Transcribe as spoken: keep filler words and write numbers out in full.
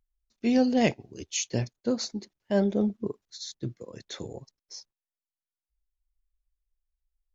Be a language that doesn't depend on books, the boy thought.